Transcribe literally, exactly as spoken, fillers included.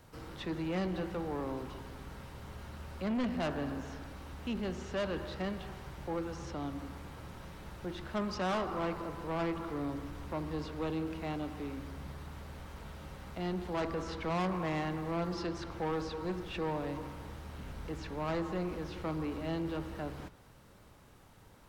to the end of the world. In the heavens, he has set a tent for the sun, which comes out like a bridegroom from his wedding canopy, and like a strong man runs its course with joy. Its rising is from the end of heaven.